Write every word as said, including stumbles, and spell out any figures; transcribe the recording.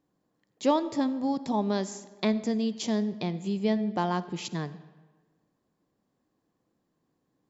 John Turnbull Thomson, Anthony Chen and Vivian Balakrishnan